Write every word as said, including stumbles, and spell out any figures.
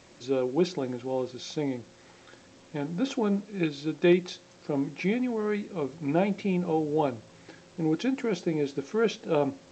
uh, whistling as well as his singing. And this one is uh, dates from January of nineteen oh one. And what's interesting is the first um,